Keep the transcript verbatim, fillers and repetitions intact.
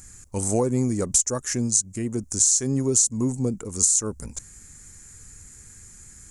Avoiding the obstructions gave it the sinuous movement of a serpent.